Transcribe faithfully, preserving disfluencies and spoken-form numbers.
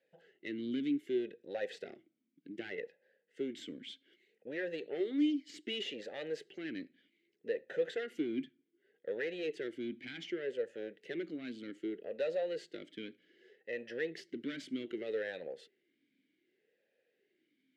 and living food lifestyle, diet, food source. We are the only species on this planet that cooks our food, irradiates our food, pasteurizes our food, chemicalizes our food, does all this stuff to it, and drinks the breast milk of other animals.